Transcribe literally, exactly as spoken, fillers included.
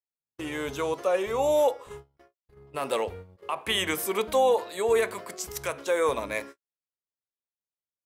っていう状態をなんだろうアピールするとようやく口使っちゃうようなね